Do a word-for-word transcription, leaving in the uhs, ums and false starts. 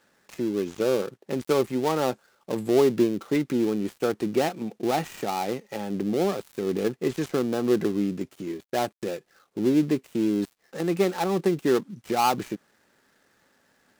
too reserved. And so if you want to avoid being creepy when you start to get less shy and more assertive, is just remember to read the cues. That's it. Read the cues. And again, I don't think your job should